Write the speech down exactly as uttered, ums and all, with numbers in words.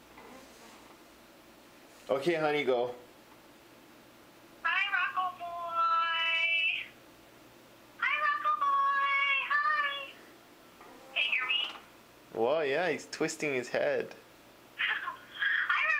Okay, honey, go. Hi, Rocco boy. Hi, Rocco boy. Hi. Can you hear me? Well, yeah, he's twisting his head. Hi,